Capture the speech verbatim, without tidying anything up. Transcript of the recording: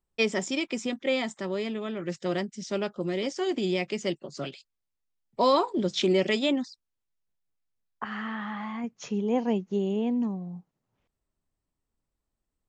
Es así de que siempre hasta voy a luego a los restaurantes solo a comer eso, diría que es el pozole. O los chiles rellenos. Ah, chile relleno.